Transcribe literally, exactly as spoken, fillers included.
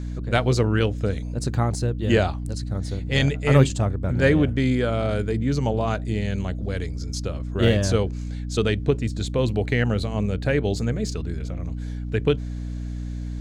Okay. That was a real thing. That's a concept. Yeah, yeah. That's a concept. And, yeah. and I know what you're talking about. They now, would yeah. be uh, they'd use them a lot in like weddings and stuff, right? Yeah. So so they'd put these disposable cameras on the tables, and they may still do this. I don't know. They put